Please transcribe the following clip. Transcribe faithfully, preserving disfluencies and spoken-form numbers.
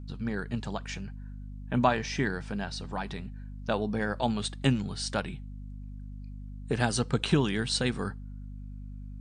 of mere intellection, and by a sheer finesse of writing that will bear almost endless study. It has a peculiar savor.